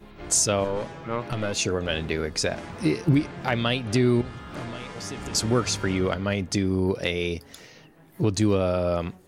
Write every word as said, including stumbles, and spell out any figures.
So no. I'm not sure what I'm gonna do exactly. We I might do. I might we'll see if this works for you. I might do a. We'll do a